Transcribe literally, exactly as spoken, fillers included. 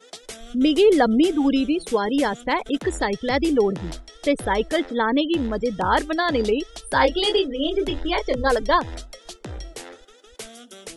मिगी लम्मी दूरी दी सुआरी आस्तै इक साइकलै दी लोड़ ही ते साइकल चलाने गी मजेदार बनाने लेई साइकलें दी रेंज दिक्खियै चंगा लग्गा।